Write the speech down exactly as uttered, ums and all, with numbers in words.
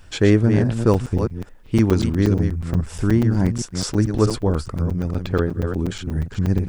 shaven and filthy, he was reeling from three nights' sleepless work on the Military Revolutionary Committee.